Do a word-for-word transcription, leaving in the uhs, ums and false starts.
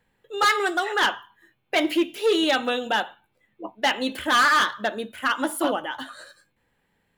มั่นมันต้องแบบเป็นพิธีอ่ะมึงแบบแบบมีพระอ่ะแบบมีพระมาสวดอ่ะ